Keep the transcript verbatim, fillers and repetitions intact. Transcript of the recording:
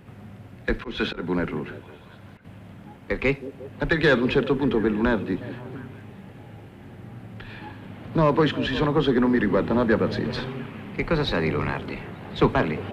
E forse sarebbe un errore. Perché? Ma perché ad un certo punto per Lunardi... No, poi scusi, sono cose che non mi riguardano, abbia pazienza. Che cosa sa di Lunardi? Su, parli.